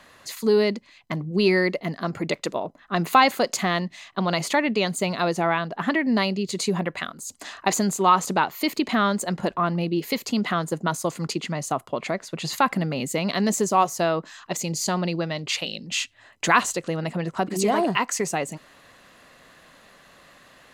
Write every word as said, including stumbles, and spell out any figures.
It's fluid and weird and unpredictable. I'm five foot ten, and when I started dancing, I was around one hundred ninety to two hundred pounds. I've since lost about fifty pounds and put on maybe fifteen pounds of muscle from teaching myself pole tricks, which is fucking amazing. And this is also, I've seen so many women change drastically when they come into the club because yeah. you're like exercising.